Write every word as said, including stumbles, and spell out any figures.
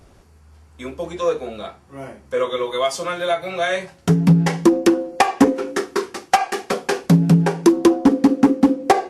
y un poquito de conga. Right. Pero que lo que va a sonar de la conga es...